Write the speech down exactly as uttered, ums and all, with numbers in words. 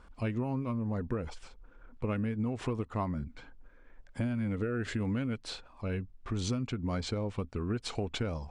I groaned under my breath, but I made no further comment, and in a very few minutes I presented myself at the Ritz Hotel,